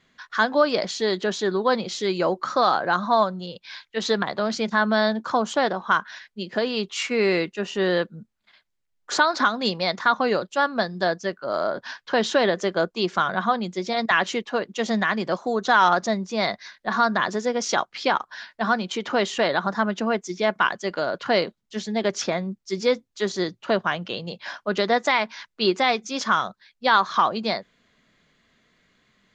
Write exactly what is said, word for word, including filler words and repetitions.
韩国也是，就是如果你是游客，然后你就是买东西，他们扣税的话，你可以去就是嗯商场里面，它会有专门的这个退税的这个地方，然后你直接拿去退，就是拿你的护照啊、证件，然后拿着这个小票，然后你去退税，然后他们就会直接把这个退，就是那个钱直接就是退还给你。我觉得在比在机场要好一点。